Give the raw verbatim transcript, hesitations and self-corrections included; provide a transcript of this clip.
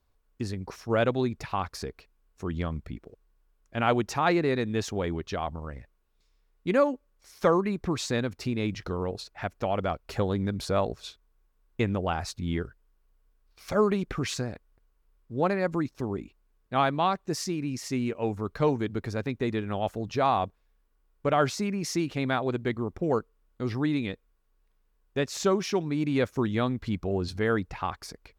is incredibly toxic for young people. And I would tie it in in this way with Ja Morant. You know, thirty percent of teenage girls have thought about killing themselves in the last year. thirty percent. One in every three. Now, I mocked the C D C over COVID because I think they did an awful job. But our C D C came out with a big report. I was reading it. That social media for young people is very toxic.